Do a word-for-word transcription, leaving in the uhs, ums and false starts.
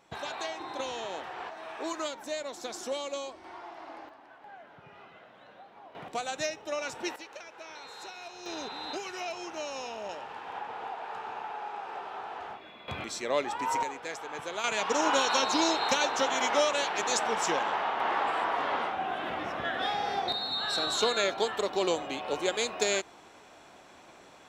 Va dentro! uno a zero Sassuolo. Palla dentro, la spizzicata! Sau! uno a uno! Siroli spizzica di testa in mezzo all'area, Bruno va giù, calcio di rigore ed espulsione. Sansone contro Colombi, ovviamente